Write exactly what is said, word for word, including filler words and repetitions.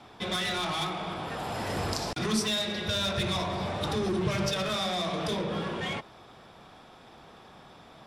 Baiklah, seterusnya kita tengok itu upacara untuk